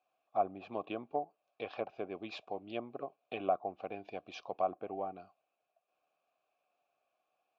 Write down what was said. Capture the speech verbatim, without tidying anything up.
Al mismo tiempo, ejerce de obispo miembro en la Conferencia Episcopal Peruana.